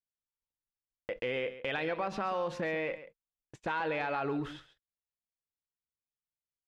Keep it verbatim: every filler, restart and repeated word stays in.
Eh, el año pasado se sale a la luz